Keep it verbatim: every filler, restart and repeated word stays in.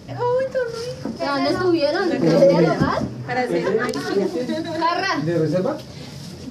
Oh, esto no. ¿De dónde estuvieron? ¿De hogar? Para hacer. ¿De reserva?